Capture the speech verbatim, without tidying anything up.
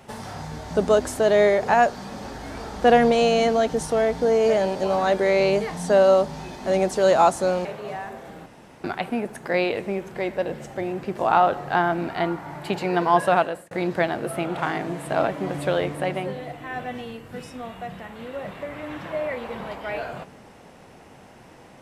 The books that are at that are made like historically and in the library, so I think it's really awesome. I think it's great. I think it's great that it's bringing people out um, and teaching them also how to screen print at the same time, so I think that's really exciting. Does it have any personal effect on you what they're doing today, or are you going to like write?